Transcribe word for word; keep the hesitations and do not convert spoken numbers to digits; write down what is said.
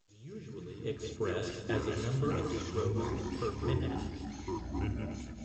Usually expressed as a number of strokes per minute.